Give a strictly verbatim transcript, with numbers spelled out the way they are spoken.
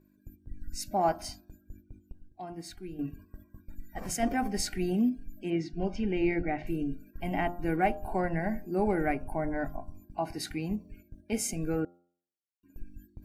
spots on the screen. At the center of the screen is multi-layer graphene, and at the right corner, lower right corner of the screen is single